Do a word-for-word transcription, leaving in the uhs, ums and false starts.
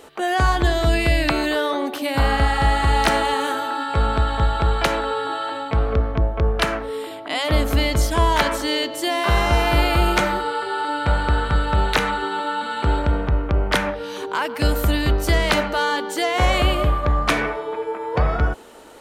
but I know you don't care. And if it's hard today, I go through day by day.